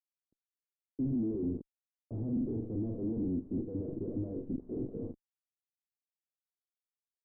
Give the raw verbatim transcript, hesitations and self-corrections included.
Similarly, I hadn't also another woman since I met the American daughter.